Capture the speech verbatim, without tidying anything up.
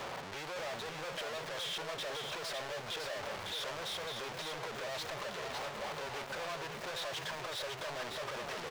ବୀର ରାଜେନ୍ଦ୍ର ଚୋଳ ପଶ୍ଚିମ ଚାଲୁକ୍ୟ ସାମ୍ରାଜ୍ୟର ସୋମେଶ୍ୱର ଦ୍ୱିତୀୟଙ୍କୁ ପରାସ୍ତ କଲେ ଓ ବିକ୍ରମାଦିତ୍ୟ ଷଷ୍ଠଙ୍କ ସହିତ ମେଣ୍ଟ କରିଥିଲେ।